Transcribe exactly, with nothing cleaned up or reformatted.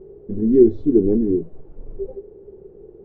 Publié aussi le même livre.